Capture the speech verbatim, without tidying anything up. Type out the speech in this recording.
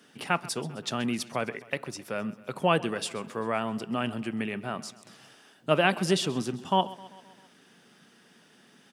Capital, a Chinese private equity firm, acquired the restaurant for around nine hundred million pounds. Now, the acquisition was in part